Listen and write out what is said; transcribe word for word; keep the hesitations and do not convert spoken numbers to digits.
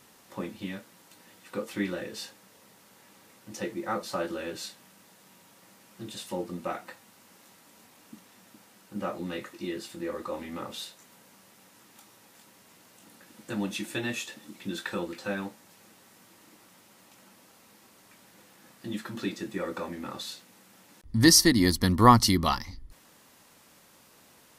point here, you've got three layers. And take the outside layers and just fold them back. And that will make the ears for the origami mouse. Then once you've finished, you can just curl the tail and you've completed the origami mouse. This video has been brought to you by